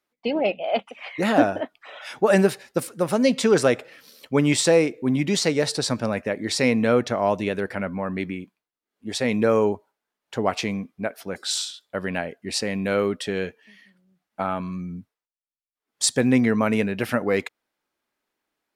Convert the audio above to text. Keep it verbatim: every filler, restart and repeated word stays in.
doing it. Yeah. Well, and the, the the fun thing too is like when you say when you do say yes to something like that, you're saying no to all the other kind of more maybe you're saying no to watching Netflix every night. You're saying no to mm-hmm. um, spending your money in a different way.